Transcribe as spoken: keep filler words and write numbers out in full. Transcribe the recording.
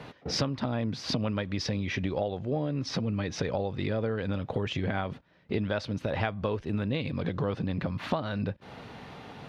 sometimes someone might be saying you should do all of one, someone might say all of the other, and then of course you have investments that have both in the name, like a growth and income fund.